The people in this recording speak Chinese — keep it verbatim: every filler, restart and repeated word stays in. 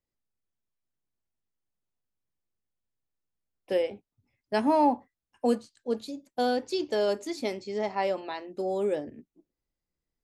对，然后我我记呃记得之前其实还有蛮多人